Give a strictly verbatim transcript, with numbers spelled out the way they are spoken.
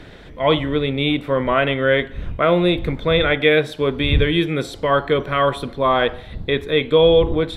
all you really need for a mining rig. My only complaint, I guess, would be they're using the Sparco power supply. It's a gold, which